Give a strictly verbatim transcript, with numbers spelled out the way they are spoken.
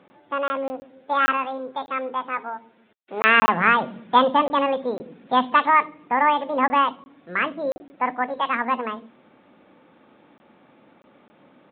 তাহলে আমি পেয়ারের ইন্তেকাম দেখাবো। না রে ভাই, টেনশন কেন লিখি, চেষ্টা কর, তোরও একদিন হবে। মানছি তোর কোটি টাকা হবে নাই।